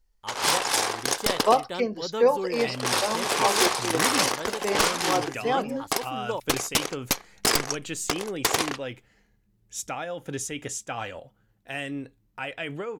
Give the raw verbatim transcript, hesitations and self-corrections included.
Bumpkin distilled eastbound done uh, for the sake of what just seemingly seemed like style for the sake of style. And I, I wrote